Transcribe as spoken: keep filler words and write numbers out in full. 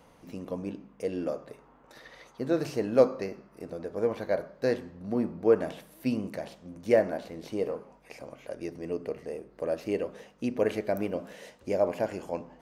cinco mil el lote. Y entonces el lote, en donde podemos sacar tres muy buenas fincas llanas en Siero, estamos a diez minutos de por Asiero, y por ese camino llegamos a Gijón,